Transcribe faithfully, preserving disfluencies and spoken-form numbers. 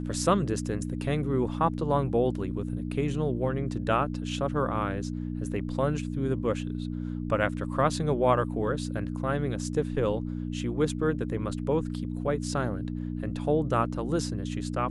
For some distance, the kangaroo hopped along boldly with an occasional warning to Dot to shut her eyes as they plunged through the bushes, but after crossing a watercourse and climbing a stiff hill, she whispered that they must both keep quite silent and told Dot to listen as she stopped